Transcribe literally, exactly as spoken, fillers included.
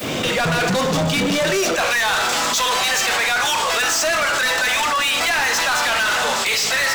y ganar con tu quinielita real. Solo tienes que pegar uno, del cero al treinta y uno y ya estás ganando. Estés